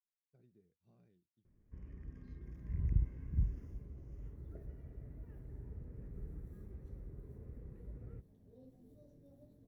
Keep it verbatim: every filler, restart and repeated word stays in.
ふたりで、はい、行